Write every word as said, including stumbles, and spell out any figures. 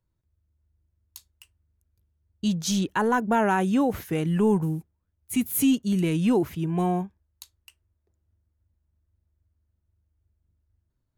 Ìjì alágbára yóò fẹ́ lóru títí ilẹ̀ yóò fi mọ́.